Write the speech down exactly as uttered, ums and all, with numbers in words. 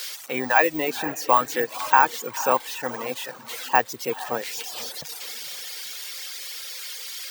a United Nations-sponsored act of self-determination had to take place.